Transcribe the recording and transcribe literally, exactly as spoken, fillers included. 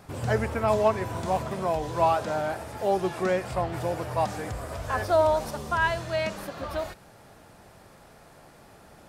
Everything I wanted from rock and roll right there. All the great songs, all the classics. That's all, the fireworks, the production.